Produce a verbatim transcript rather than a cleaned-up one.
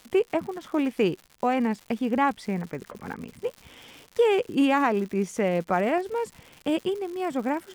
τι έχουν ασχοληθεί. Ο ένας έχει γράψει ένα παιδικό παραμύθι και η άλλη της ε, παρέας μας ε, είναι μια ζωγράφος